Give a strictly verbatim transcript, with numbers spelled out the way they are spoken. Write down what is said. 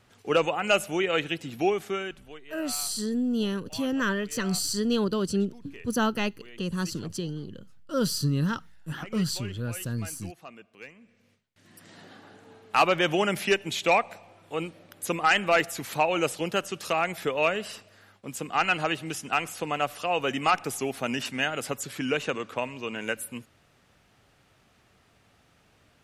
Oder woanders, wo ihr euch richtig wohlfühlt, wo ihr 二十年，天哪！讲十年我都已经不知道该给他什么建议了。二十年，他二十五岁到三十四。Aber wir wohnen im vierten Stock und zum einen war ich zu faul, das runterzutragen für euch und zum anderen habe ich ein bisschen Angst vor meiner Frau, weil die mag das Sofa nicht mehr. Das hat zu viele Löcher bekommen, so in den letzten